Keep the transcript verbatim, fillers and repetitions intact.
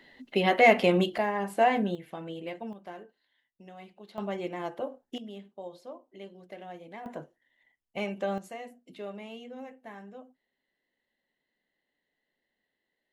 Fíjate, aquí en mi casa, en mi familia como tal, no escuchan vallenato y mi esposo le gusta el vallenato. Entonces, yo me he ido adaptando.